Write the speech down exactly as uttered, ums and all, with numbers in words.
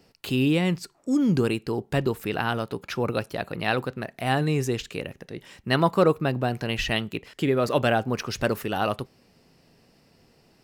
Kéjenc, undorító pedofil állatok csorgatják a nyálukat, mert elnézést kérek, tehát hogy nem akarok megbántani senkit, kivéve az aberált mocskos pedofil állatok.